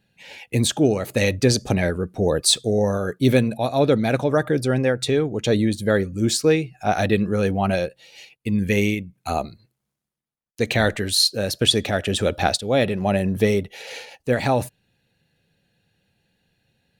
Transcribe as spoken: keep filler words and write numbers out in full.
in school, if they had disciplinary reports, or even all their medical records are in there too, which I used very loosely. I didn't really want to invade um, the characters, especially the characters who had passed away. I didn't want to invade their health.